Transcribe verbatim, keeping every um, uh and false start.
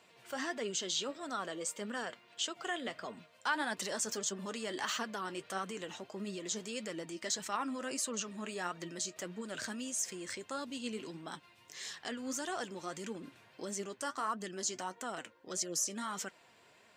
فهذا يشجعنا على الاستمرار. شكرا لكم. أعلنت رئاسة الجمهورية الأحد عن التعديل الحكومي الجديد الذي كشف عنه رئيس الجمهورية عبد المجيد تبون الخميس في خطابه للأمة. الوزراء المغادرون: وزير الطاقة عبد المجيد عطار، وزير الصناعة